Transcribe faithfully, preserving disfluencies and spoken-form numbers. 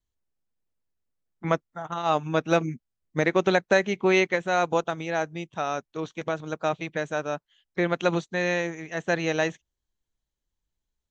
मत हाँ मतलब मेरे को तो लगता है कि कोई एक ऐसा बहुत अमीर आदमी था, तो उसके पास मतलब काफी पैसा था। फिर मतलब उसने ऐसा रियलाइज